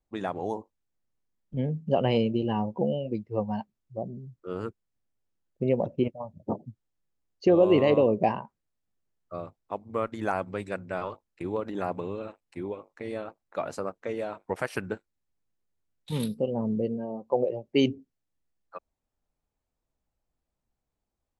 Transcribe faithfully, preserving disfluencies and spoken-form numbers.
Đi làm ổn không? Ừ, dạo này đi làm cũng bình thường mà, vẫn Ừ. cứ như mọi khi thôi, chưa có gì thay Ờ, đổi cả. ờ. Ông ờ, đi làm bên ngành nào á? Kiểu ờ, đi làm ở kiểu ờ, cái ờ, gọi là sao ta, cái ờ, profession đó. Ừ, tôi làm bên ờ, công nghệ thông tin.